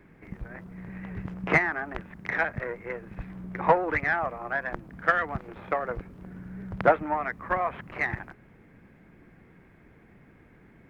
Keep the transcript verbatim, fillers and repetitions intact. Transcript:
Cannon is cut, is holding out on it, and Kerwin sort of doesn't want to cross Cannon.